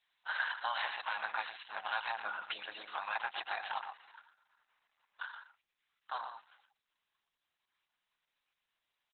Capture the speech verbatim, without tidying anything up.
然后还是把那个就是麻将的名字放在他地板上。嗯。